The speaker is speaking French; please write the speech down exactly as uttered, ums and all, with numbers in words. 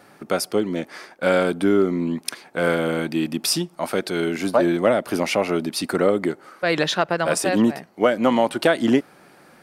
pas spoil, mais euh, de euh, des, des psys, en fait, euh, juste ouais. des, voilà, la prise en charge des psychologues. Ouais, il lâchera pas dans mon C'est limite. Ouais. ouais, non, mais en tout cas, il est